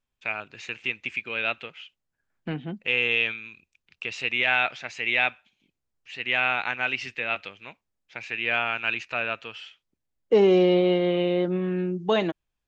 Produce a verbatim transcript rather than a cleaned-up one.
o sea, de ser científico de datos, uh-huh. eh, que sería, o sea, sería, sería análisis de datos, ¿no? O sea, sería analista de datos. Eh, bueno,